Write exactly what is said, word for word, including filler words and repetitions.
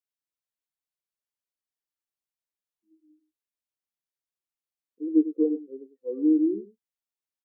근데 그건 결국 결론이